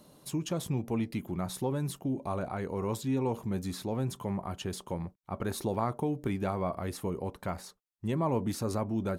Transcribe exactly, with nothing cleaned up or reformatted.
súčasnú politiku na Slovensku, ale aj o rozdieloch medzi Slovenskom a Českom a pre Slovákov pridáva aj svoj odkaz. Nemalo by sa zabúdať